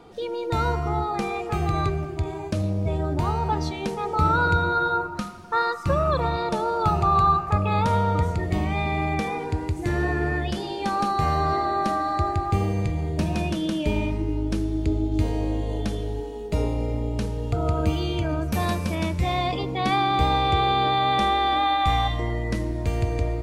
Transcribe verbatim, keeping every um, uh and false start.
君の声がなんて手を伸ばしても忘れる面影忘れないよ永遠に恋をさせていて